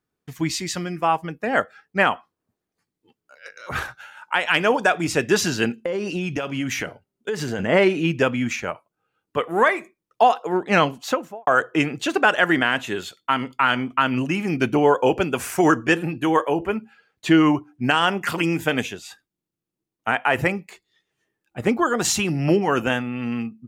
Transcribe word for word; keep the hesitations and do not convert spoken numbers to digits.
if we see some involvement there. Now, I, I know that we said this is an A E W show. This is an A E W show. But right, all, you know, so far in just about every matches, I'm I'm I'm leaving the door open, the forbidden door open to non-clean finishes. I, I think I think we're going to see more than